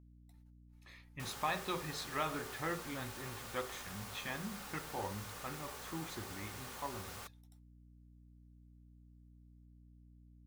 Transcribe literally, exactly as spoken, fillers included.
In spite of his rather turbulent introduction, Chen performed unobtrusively in Parliament.